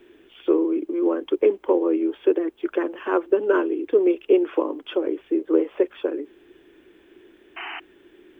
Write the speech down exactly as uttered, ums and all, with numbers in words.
So we, we want to empower you so that you can have the knowledge to make informed choices where sexuality.